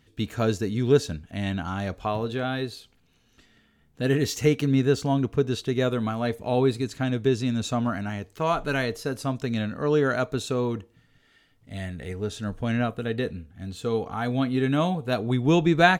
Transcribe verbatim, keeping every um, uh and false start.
because that you listen. And I apologize that it has taken me this long to put this together. My life always gets kind of busy in the summer, and I had thought that I had said something in an earlier episode, and a listener pointed out that I didn't. And so I want you to know that we will be back